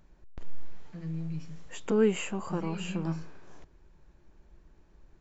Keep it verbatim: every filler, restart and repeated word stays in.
что еще хорошего